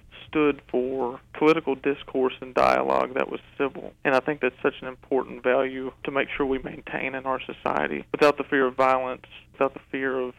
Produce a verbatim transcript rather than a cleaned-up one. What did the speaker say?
stood for political discourse and dialogue that was civil. And I think that's such an important value to make sure we maintain in our society without the fear of violence, without the fear of